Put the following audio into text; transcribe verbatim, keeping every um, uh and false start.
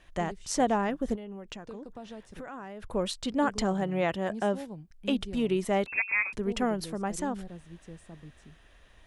"That," said I, with an inward chuckle, for I, of course, did not tell Henrietta of eight beauties I had the returns for myself.